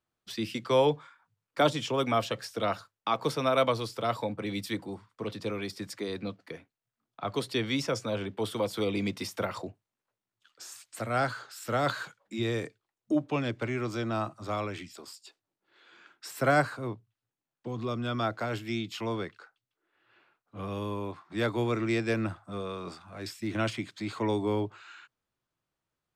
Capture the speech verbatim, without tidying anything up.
psychikou. Každý človek má však strach. Ako sa narába so strachom pri výcviku v protiteroristickej jednotke? Ako ste vy sa snažili posúvať svoje limity strachu? Strach, strach je úplne prirodzená záležitosť. Strach podľa mňa má každý človek. Uh, jak hovoril jeden uh, aj z tých našich psychológov,